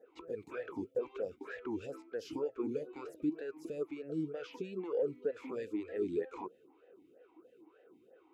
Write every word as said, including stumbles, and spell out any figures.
Bin kein Roboter, du hast ne Schraube locker, bitte zwar wie nie Maschine und bin frei wie ein Helikopter.